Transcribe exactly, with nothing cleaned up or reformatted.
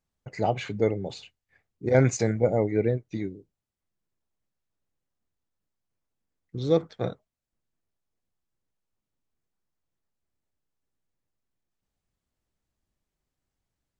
ما تلعبش في الدوري المصري. يانسن بقى ويورنتي و... بالظبط. ف...